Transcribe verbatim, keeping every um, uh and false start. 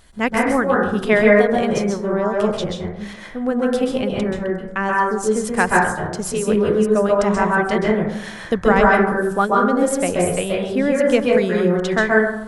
Next morning he carried them into the royal kitchen, and when the king entered, as was his custom, to see what he was going to have for dinner, the bridegroom flung them in his face, saying, "Here is a gift for you in return